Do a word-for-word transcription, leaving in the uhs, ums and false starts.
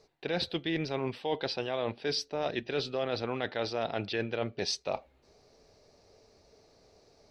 Tres tupins en un foc assenyalen festa i tres dones en una casa engendren pesta.